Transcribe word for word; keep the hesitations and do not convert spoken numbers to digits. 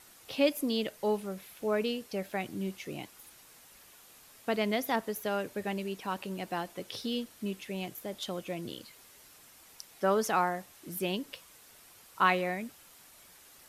Kids need over forty different nutrients. But in this episode, we're going to be talking about the key nutrients that children need. Those are zinc, iron,